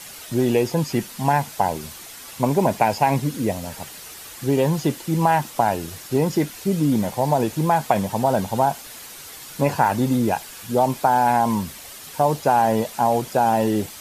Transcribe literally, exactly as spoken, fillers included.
relationship มากไปมันก็เหมือนตาช่างที่เอียงนะครับ relationship ที่มากไป relationship ที่ดีหมายความว่าอะไรที่มากไปหมายความว่าอะไรหมายความว่าในขาดีๆอ่ะยอมตามเข้าใจเอาใจ